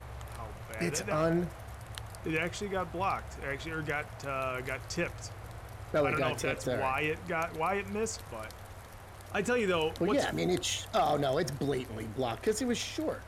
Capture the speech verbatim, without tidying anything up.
How bad it's it un. It actually got blocked. Actually, or got uh, got tipped. No, I don't know if that's there. why it got why it missed, but I tell you though. Well, yeah, I mean it's. Oh no, it's blatantly blocked because it was short.